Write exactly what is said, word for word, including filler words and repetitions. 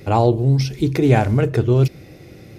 álbuns e criar marcadores